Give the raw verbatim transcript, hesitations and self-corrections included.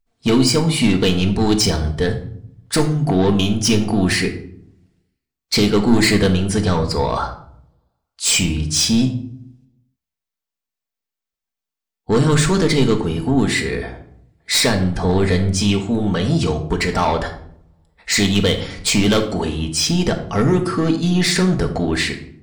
由肖旭为您播讲的中国民间故事。这个故事的名字叫做娶妻。我要说的这个鬼故事，汕头人几乎没有不知道的，是一位娶了鬼妻的儿科医生的故事。